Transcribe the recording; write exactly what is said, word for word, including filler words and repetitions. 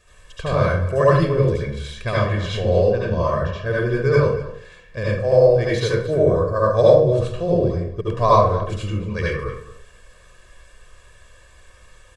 Time, forty buildings, counting small and large, have been built, and all except four are almost wholly the product of student labor.